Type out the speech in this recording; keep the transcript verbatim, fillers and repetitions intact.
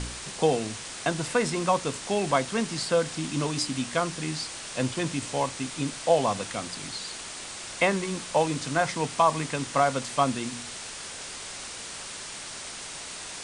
coal and the phasing out of coal by twenty thirty in O E C D countries and twenty forty in all other countries. Ending all international public and private funding